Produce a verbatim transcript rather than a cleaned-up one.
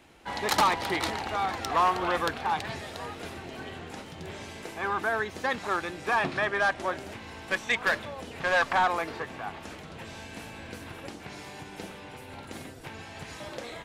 Hitachi, Long River Taxi. They were very centered and zen. Maybe that was the secret to their paddling success.